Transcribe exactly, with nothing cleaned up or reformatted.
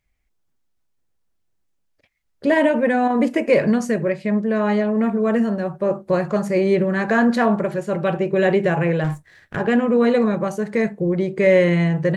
Claro, pero viste que, no sé, por ejemplo, hay algunos lugares donde vos po- podés conseguir una cancha, un profesor particular y te arreglas. Acá en Uruguay lo que me pasó es que descubrí que tenés